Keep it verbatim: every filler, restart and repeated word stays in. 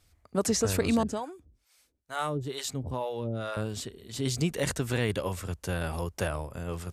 Wat is dat uh, voor iemand dan? Nou, ze is nogal. Uh, ze, ze is niet echt tevreden over het uh, hotel. Uh, over